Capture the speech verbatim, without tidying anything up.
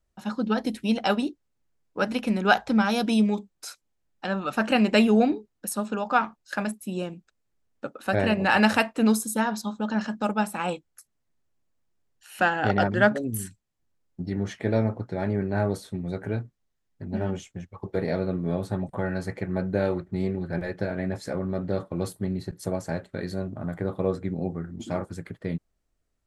فاخد وقت طويل قوي وادرك ان الوقت معايا بيموت. انا ببقى فاكره ان ده يوم بس هو في الواقع خمس ايام. ببقى فاكره ان فاهم. انا خدت نص ساعه بس هو في الواقع انا خدت اربع ساعات. يعني عامة فادركت. دي مشكلة أنا كنت بعاني منها بس في المذاكرة، إن أنا مم. مش مش باخد بالي أبدا. ببقى مثلا مقرر أذاكر مادة واتنين وتلاتة، ألاقي نفسي أول مادة خلصت مني ست سبع ساعات، فإذا أنا كده خلاص جيم أوفر، مش هعرف أذاكر تاني.